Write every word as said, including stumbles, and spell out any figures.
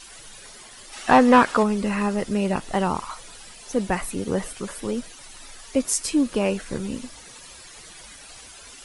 "I'm not going to have it made up at all," said Bessie listlessly. "It's too gay for me."